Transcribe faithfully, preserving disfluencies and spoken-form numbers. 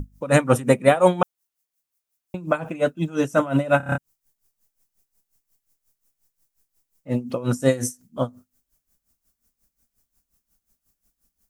Por ejemplo, si te crearon mal, vas a criar tu hijo de esa manera. Entonces, no.